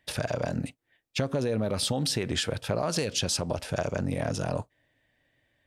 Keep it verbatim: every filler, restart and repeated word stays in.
felvenni. Csak azért, mert a szomszéd is vett fel, azért se szabad felvenni jelzálog.